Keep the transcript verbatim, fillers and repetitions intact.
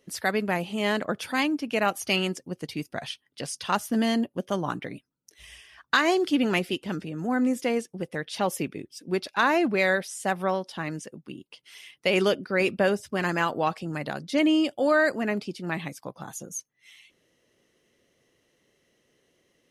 scrubbing by hand, or trying to get out stains with the toothbrush. Just toss them in with the laundry. I'm keeping my feet comfy and warm these days with their Chelsea boots, which I wear several times a week. They look great both when I'm out walking my dog Jenny or when I'm teaching my high school classes.